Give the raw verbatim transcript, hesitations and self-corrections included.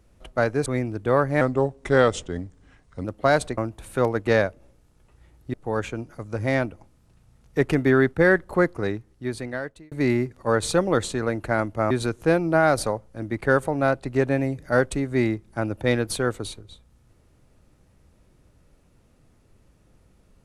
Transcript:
by this between the door handle casting and the plastic to fill the gap portion of the handle. It can be repaired quickly using R T V or a similar sealing compound. Use a thin nozzle and be careful not to get any R T V on the painted surfaces.